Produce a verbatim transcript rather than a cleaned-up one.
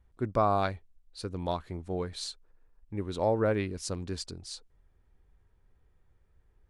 "Goodbye," said the mocking voice, and it was already at some distance.